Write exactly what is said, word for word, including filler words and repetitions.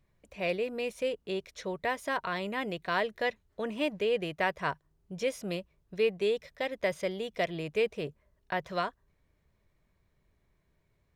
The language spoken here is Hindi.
थैले में से एक छोटा सा आईना निकालकर, उन्हें दे देता था, जिसमें, वे देखकर तसल्ली कर लेते थे, अथवा